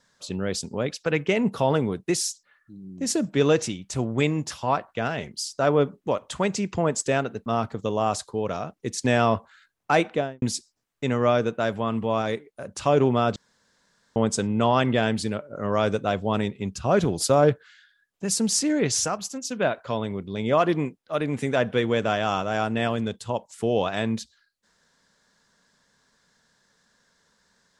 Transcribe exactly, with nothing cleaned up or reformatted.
in recent weeks. But again, Collingwood, this mm. this ability to win tight games. They were, what, twenty points down at the mark of the last quarter. It's now eight games in a row that they've won by a total margin of points and nine games in a, in a row that they've won in, in total. So there's some serious substance about Collingwood, Lingy. I didn't I didn't think they'd be where they are. They are now in the top four. And